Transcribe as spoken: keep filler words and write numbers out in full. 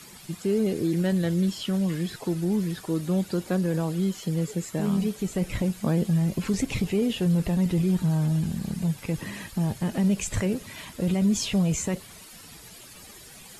Ils mènent la mission jusqu'au bout, jusqu'au don total de leur vie si nécessaire. Une vie qui est sacrée. Oui. Vous écrivez, je me permets de lire un, donc, un, un extrait, « La mission est sacrée.